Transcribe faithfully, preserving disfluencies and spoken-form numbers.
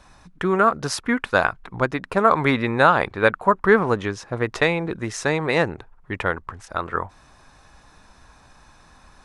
do not dispute that, but it cannot be denied that court privileges have attained the same end, returned Prince Andro.